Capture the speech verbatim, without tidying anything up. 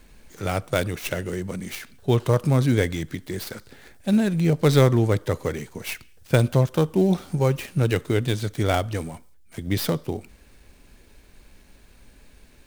látványosságaiban is. Hol tart ma az üvegépítészet? Energiapazarló vagy takarékos? Fenntartható vagy nagy a környezeti lábnyoma? Megbízható?